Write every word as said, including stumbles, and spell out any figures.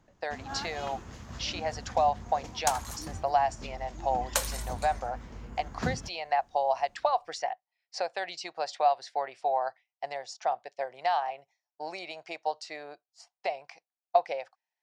thirty-two. She has a twelve-point jump since the last C N N poll, which was in November. And Christie in that poll had twelve percent. So thirty-two plus twelve is forty-four, and there's Trump at thirty-nine, leading people to think, okay, if